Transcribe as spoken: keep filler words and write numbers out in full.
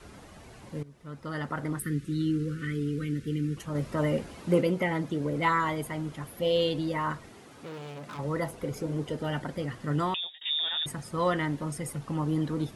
toda la parte más antigua y bueno, tiene mucho de esto de, de venta de antigüedades, hay mucha feria, eh, ahora creció mucho toda la parte gastronómica, esa zona, entonces es como bien turístico.